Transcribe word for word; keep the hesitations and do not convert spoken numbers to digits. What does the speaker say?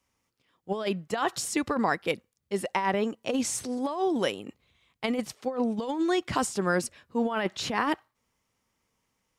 Well, a Dutch supermarket is adding a slow lane, and it's for lonely customers who want to chat